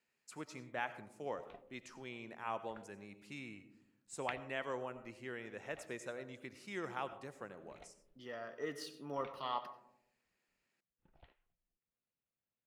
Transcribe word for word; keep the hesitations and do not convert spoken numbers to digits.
switching back and forth between albums and E P. So I never wanted to hear any of the Headspace stuff, and you could hear how different it was. Yeah, it's more pop.